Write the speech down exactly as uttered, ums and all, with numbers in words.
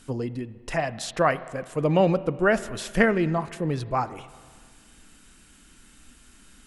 Fully did Tad strike that for the moment the breath was fairly knocked from his body.